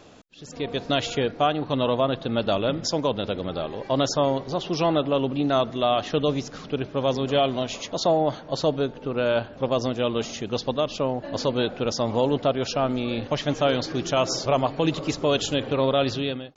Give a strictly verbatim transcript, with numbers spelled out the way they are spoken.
Wszystkie piętnaście pań uhonorowanych tym medalem są godne tego medalu. One są zasłużone dla Lublina, dla środowisk, w których prowadzą działalność. To są osoby, które prowadzą działalność gospodarczą, osoby, które są wolontariuszami, poświęcają swój czas w ramach polityki społecznej, którą realizujemy.